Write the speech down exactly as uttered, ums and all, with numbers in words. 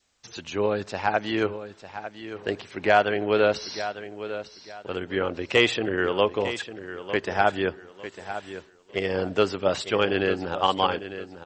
It's a joy to have you. Thank you for gathering with us. Whether you're on vacation or you're local, it's great to have you. And those of us joining in online.